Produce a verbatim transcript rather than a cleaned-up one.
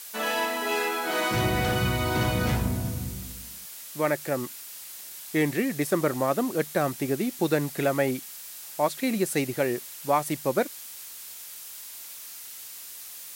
வணக்கம். இன்று டிசம்பர் மாதம் எட்டாம் திகதி புதன்கிழமை. ஆஸ்திரேலிய செய்திகள் வாசிப்பவர்